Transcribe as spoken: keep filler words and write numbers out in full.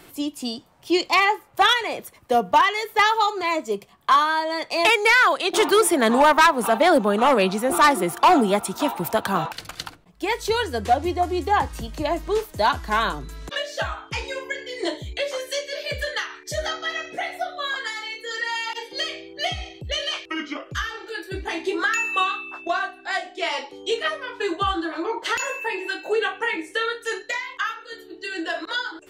T T Q S Bonnets, the bonnets that hold magic. All in and now, introducing a new arrivals available in all ranges and sizes, only at T K F booth dot com. Get yours at w w w dot T K F booth dot com. And you really know, and she's sitting here tonight. Chill up by the prince of one night today. Lit, lit, lit, lit. I'm going to be pranking my mom once again. You guys might be wondering, what kind of prank is the queen of pranks doing today? I'm going to be doing the mom